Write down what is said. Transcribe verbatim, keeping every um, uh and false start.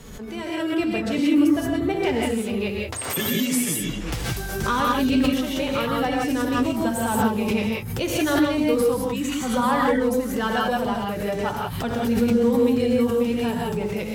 उनके बच्चे भी मुस्तकबिल में टेनिस खेलेंगे। आज इंडियन ओशन में आने वाली सुनामी को दस साल हो गए हैं। इस सुनामी ने दो सौ बीस हजार लोगों से ज्यादा का हलाक कर दिया था और तकरीबन दो मिलियन लोग बेघर हो गए थे।